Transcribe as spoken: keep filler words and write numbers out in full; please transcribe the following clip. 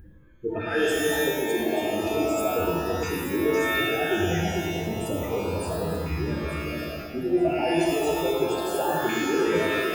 With the highest expectancy to seven thousand years, the highest